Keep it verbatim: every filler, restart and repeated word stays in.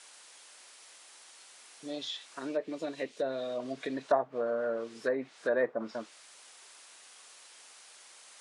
ماشي، عندك مثلا حتة ممكن نفتح ب- زي تلاتة مثلا.